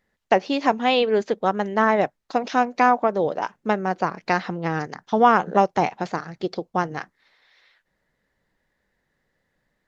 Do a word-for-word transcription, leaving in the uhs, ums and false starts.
แต่ที่ทำให้รู้สึกว่ามันได้แบบค่อนข้างก้าวกระโดดอะมันมาจากการทำงานอะเพราะว่าเราแตะภาษาอังกฤษทุกวันอะ